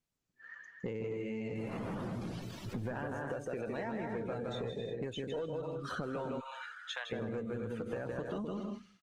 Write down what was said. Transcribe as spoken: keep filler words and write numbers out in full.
ואז טסתי למיימי והבנתי שיש עוד חלום שאני עובד ומפתח אותו,